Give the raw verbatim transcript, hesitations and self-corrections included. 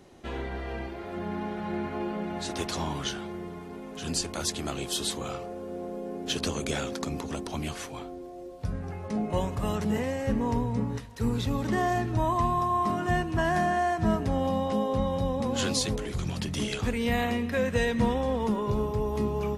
C'est étrange. Je ne sais pas ce qui m'arrive ce soir. Je te regarde comme pour la première fois. Encore des mots, toujours des mots, les mêmes mots. Je ne sais plus comment te dire. Rien que des mots,